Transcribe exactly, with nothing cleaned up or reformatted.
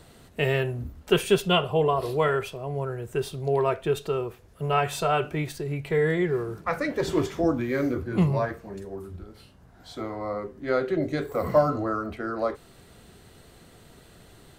And there's just not a whole lot of wear, so I'm wondering if this is more like just a, a nice side piece that he carried, or? I think this was toward the end of his mm-hmm. life when he ordered this. So, uh, yeah, it didn't get the hardware and tear like